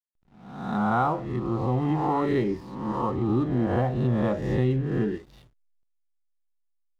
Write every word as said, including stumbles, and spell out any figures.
Now it's only four days before you wouldn't have that same village.